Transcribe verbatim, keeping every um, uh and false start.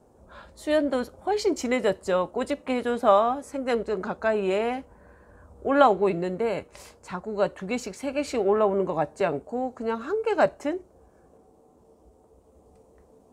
수연도 훨씬 진해졌죠. 꼬집게 해줘서 생장점 가까이에 올라오고 있는데 자구가 두 개씩 세 개씩 올라오는 것 같지 않고 그냥 한 개 같은